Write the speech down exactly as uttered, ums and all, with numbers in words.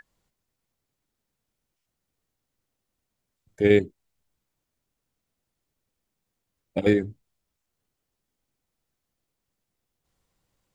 اوكي. ايوه.